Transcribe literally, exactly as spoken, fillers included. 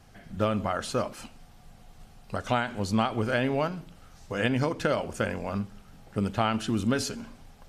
done by herself. My client was not with anyone or any hotel with anyone from the time she was missing.